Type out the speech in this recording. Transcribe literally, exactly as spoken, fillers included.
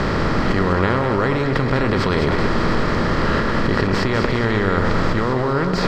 You are now writing competitively. You can see up here your, your words,